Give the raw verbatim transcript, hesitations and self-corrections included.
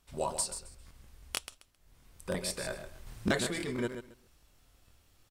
Watson. Thanks, Dad. Next week I'm going to...